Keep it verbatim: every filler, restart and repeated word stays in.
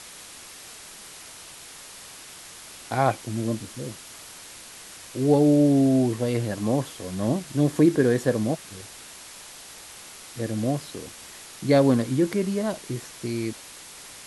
Ah, está muy buen paseo. Wow, es hermoso, ¿no? No fui, pero es hermoso. Hermoso. Ya, bueno, y yo quería, este,